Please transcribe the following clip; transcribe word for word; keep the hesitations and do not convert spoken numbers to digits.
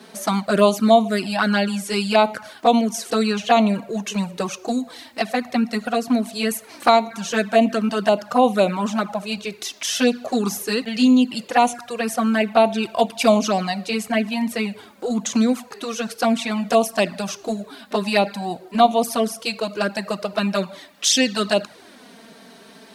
Są rozmowy i analizy, jak pomóc w dojeżdżaniu uczniów do szkół. Efektem tych rozmów jest fakt, że będą dodatkowe, można powiedzieć, trzy kursy linii i tras, które są najbardziej obciążone, gdzie jest najwięcej uczniów, którzy chcą się dostać do szkół powiatu nowosolskiego, dlatego to będą trzy dodatkowe